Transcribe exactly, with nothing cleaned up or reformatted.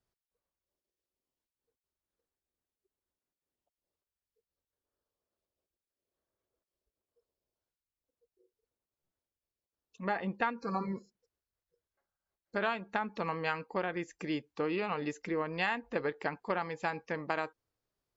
Beh, intanto non, però intanto non mi ha ancora riscritto. Io non gli scrivo niente perché ancora mi sento imbarazzato.